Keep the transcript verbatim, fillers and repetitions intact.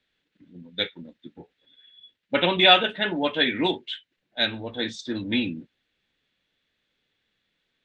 you know, দেখুন আপনি পড়তে। But on the other hand, what I wrote and what I still mean